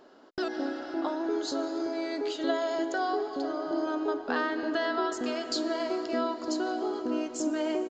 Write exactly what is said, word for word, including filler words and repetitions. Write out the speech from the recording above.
Omzum yükle doldu ama bende vazgeçmek yoktu, gitmek.